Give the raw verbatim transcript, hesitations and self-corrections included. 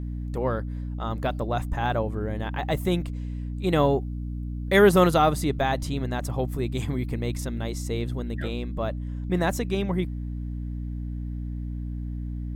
door, um, got the left pad over. And I, I think, you know, Arizona's obviously a bad team, and that's a, hopefully a game where you can make some nice saves, win the yep. game. But, I mean, that's a game where he